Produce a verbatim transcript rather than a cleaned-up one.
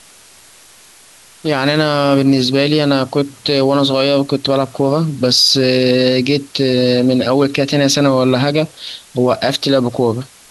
يعني انا بالنسبه لي انا كنت وانا صغير كنت بلعب كوره، بس آه، جيت آه، من اول كده تانية سنه ولا حاجه وقفت لعب كوره.